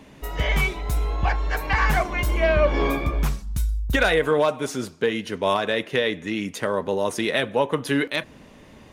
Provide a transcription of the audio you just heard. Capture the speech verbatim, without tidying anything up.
Steve, what's the matter with you? G'day everyone, this is B. Jamide, aka the Terrible Aussie, and welcome to... Ep-